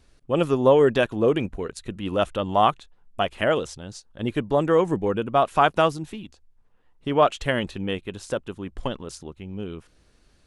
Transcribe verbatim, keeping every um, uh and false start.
One of the lower deck loading ports could be left unlocked by carelessness, and he could blunder overboard at about five thousand feet. He watched Harrington make a deceptively pointless-looking move.